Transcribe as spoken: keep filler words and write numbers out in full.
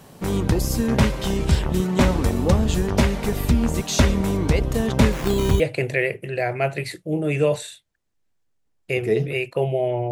Ni de celui qui l'ignore, mais moi je dis que physique, chimie, métage debout. Es que entre la Matrix uno y dos, eh, okay. eh, como